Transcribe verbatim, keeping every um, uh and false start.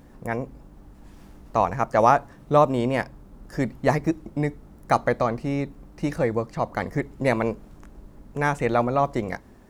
งั้นต่อนะครับแต่ว่ารอบนี้เนี่ยคืออยากให้นึกกลับไปตอนที่ที่เคยเวิร์กช็อปกันคือเนี่ยมันหน้าเซตแล้วมันรอบจริงอ่ะ